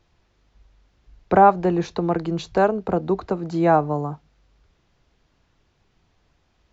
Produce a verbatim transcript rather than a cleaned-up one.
правда ли что моргенштерн продуктов дьявола